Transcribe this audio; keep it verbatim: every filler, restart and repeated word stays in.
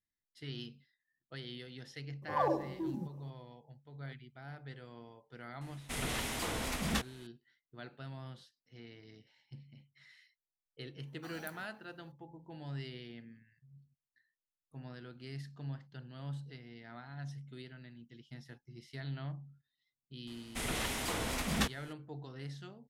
Sí, oye, yo, yo sé que estás eh, un poco, un poco agripada, pero, pero hagamos una cosa. Igual, igual podemos. eh, el- este programa trata un poco como de, mm, como de lo que es como estos nuevos eh, avances que hubieron en inteligencia artificial, ¿no? Y, y habla un poco de eso,